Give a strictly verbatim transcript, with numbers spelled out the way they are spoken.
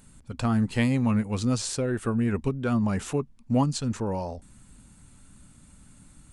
The time came when it was necessary for me to put down my foot once and for all.